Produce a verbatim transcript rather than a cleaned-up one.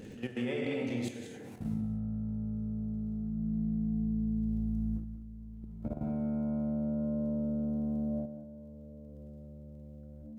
to do the A D and G surgery.